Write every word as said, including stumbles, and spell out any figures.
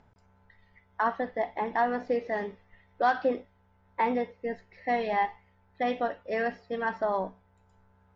After the end of the season, Larkin ended his career playing for Aris Limassol.